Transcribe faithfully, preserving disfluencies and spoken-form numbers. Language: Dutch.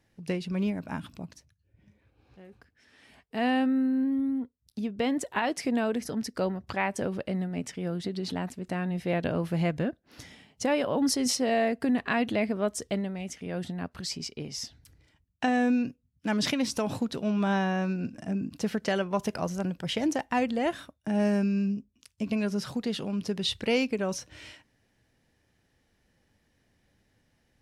op deze manier heb aangepakt. Leuk. Um, je bent uitgenodigd om te komen praten over endometriose. Dus laten we het daar nu verder over hebben. Zou je ons eens uh, kunnen uitleggen wat endometriose nou precies is? Um, nou, misschien is het dan goed om uh, um, te vertellen wat ik altijd aan de patiënten uitleg. Um, ik denk dat het goed is om te bespreken dat